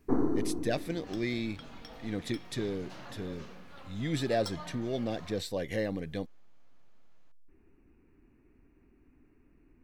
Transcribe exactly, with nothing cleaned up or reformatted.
it's definitely, you know, to to to use it as a tool, not just like, hey, I'm going to dump